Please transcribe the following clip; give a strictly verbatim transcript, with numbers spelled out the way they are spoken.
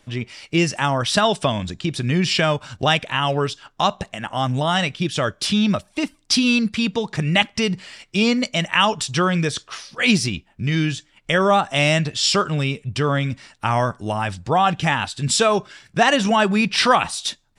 is our cell phones. It keeps a news show like ours up and online. It keeps our team of fifteen people connected in and out during this crazy news era and certainly during our live broadcast. And so that is why we trust